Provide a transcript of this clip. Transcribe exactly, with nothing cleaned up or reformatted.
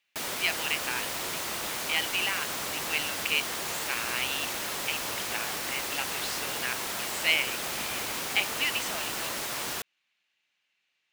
di amore tanti, e al di là di quello che sai è importante la persona che sei. Ecco, io di solito